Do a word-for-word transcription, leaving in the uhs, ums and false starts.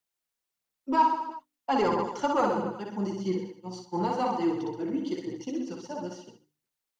Bah, allez hop, très bonne, répondit-il, lorsqu'on hasardait autour de lui quelques timides observations.